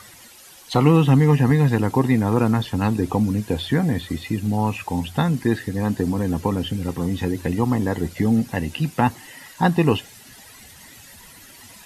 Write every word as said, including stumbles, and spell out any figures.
Saludos amigos y amigas de la Coordinadora Nacional de Comunicaciones. Y sismos constantes generan temor en la población de la provincia de Caylloma, en la región Arequipa, ante los